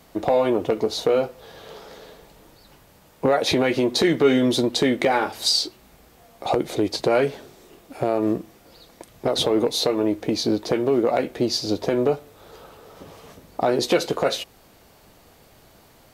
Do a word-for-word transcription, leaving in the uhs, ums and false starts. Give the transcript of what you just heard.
pine or Douglas fir. We're actually making two booms and two gaffs, hopefully today. Um, that's why we've got so many pieces of timber. We've got eight pieces of timber, and it's just a question